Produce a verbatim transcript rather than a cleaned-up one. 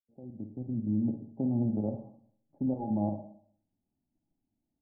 Bataille de Berry-l'Île, Stone River, Tullahoma.